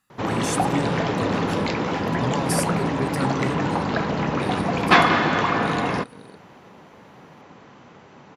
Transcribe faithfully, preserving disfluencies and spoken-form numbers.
değiştiriyor mutlaka. Ama aslında üretenlerin de